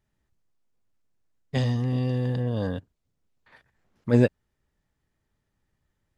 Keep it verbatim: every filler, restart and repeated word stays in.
Ah, mas é,